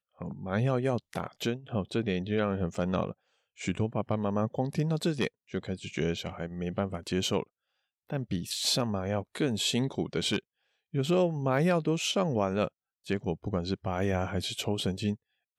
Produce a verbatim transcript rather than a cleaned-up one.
好，麻药要打针，好，这点就让人很烦恼了。许多爸爸妈妈光听到这点就开始觉得小孩没办法接受了。但比上麻药更辛苦的是，有时候麻药都上完了，结果不管是拔牙还是抽神经，